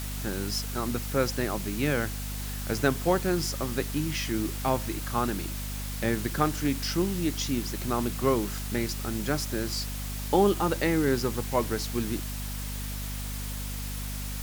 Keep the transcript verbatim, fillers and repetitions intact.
importance on the first day of the year is the importance of the issue of the economy. If the country truly achieves economic growth based on justice, all other areas of the progress will be